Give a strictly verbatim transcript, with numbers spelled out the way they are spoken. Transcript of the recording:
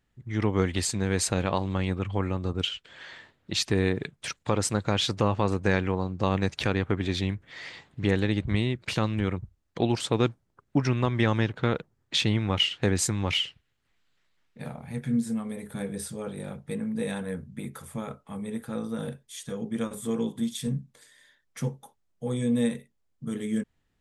Euro bölgesinde vesaire Almanya'dır, Hollanda'dır. İşte Türk parasına karşı daha fazla değerli olan, daha net kar yapabileceğim bir yerlere gitmeyi planlıyorum. Olursa da ucundan bir Amerika şeyim var, hevesim var. Ya hepimizin Amerika hevesi var ya. Benim de yani bir kafa Amerika'da da işte o biraz zor olduğu için çok o yöne böyle